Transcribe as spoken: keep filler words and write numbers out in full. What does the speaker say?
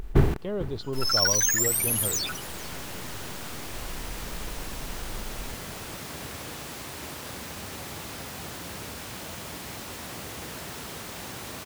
Take care of this little fellow who has been hurt.